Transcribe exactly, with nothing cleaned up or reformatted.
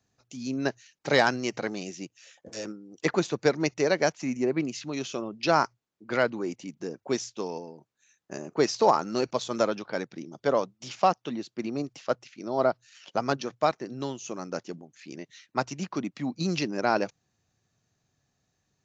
in tre anni e tre mesi. Ehm, e questo permette ai ragazzi di dire: benissimo, io sono già graduated questo, eh, questo anno e posso andare a giocare prima. Però di fatto gli esperimenti fatti finora, la maggior parte non sono andati a buon fine. Ma ti dico di più, in generale